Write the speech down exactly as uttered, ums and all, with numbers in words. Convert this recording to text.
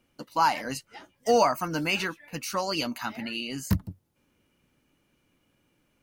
suppliers or from the major petroleum companies.